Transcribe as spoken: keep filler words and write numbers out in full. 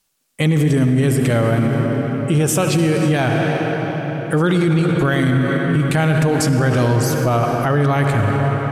interviewed him years ago, and he has such a, yeah, a really unique brain. He kind of talks in riddles, but I really like him.